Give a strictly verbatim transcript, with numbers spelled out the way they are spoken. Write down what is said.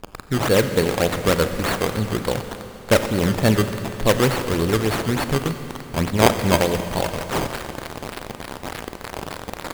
He said they were altogether peaceful and brutal, that he intended to publish a religious newspaper and not to meddle with politics.